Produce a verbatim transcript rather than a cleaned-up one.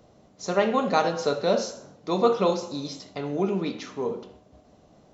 Serangoon Garden Circus, Dover Close East and Woolwich Road.